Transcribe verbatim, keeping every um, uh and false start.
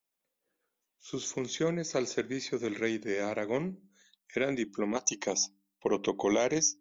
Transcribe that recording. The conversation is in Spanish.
Sus funciones al servicio del rey de Aragón eran diplomáticas, protocolares